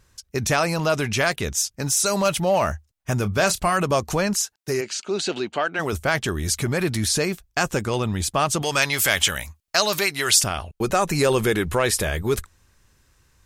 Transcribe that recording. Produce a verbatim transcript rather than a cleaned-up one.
Italian leather jackets, and so much more. And the best part about Quince, they exclusively partner with factories committed to safe, ethical, and responsible manufacturing. Elevate your style without the elevated price tag with